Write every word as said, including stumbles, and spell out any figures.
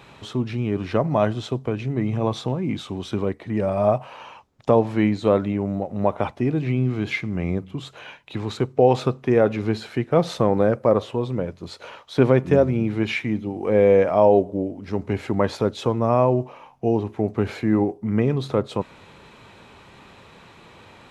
o seu dinheiro jamais do seu pé de meia em relação a isso. Você vai criar talvez ali uma, uma carteira de investimentos que você possa ter a diversificação, né, para suas metas. Você vai ter ali Uhum. investido é, algo de um perfil mais tradicional, outro para um perfil menos tradicional.